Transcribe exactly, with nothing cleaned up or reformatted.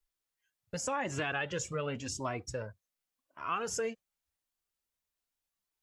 Besides that, I just really just like to, honestly,